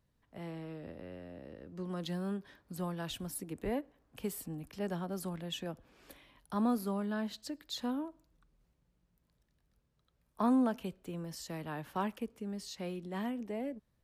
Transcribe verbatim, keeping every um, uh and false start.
e, bulmacanın zorlaşması gibi kesinlikle daha da zorlaşıyor. Ama zorlaştıkça unlock ettiğimiz şeyler, fark ettiğimiz şeyler de